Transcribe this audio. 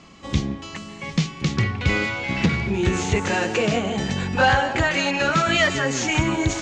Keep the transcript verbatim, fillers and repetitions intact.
見せかけばかりの優しさ